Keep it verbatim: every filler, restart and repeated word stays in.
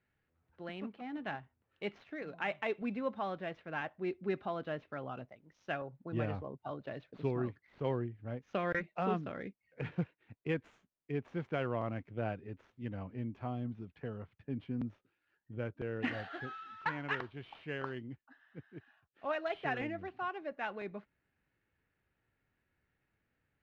Blame Canada. It's true. I, I we do apologize for that. We we apologize for a lot of things, so we yeah. might as well apologize for the sorry, smoke. Sorry, right? Sorry, so um, sorry. It's it's just ironic that it's, you know, in times of tariff tensions that they're that Canada is just sharing. Oh, I like sharing. that. I never thought of it that way before.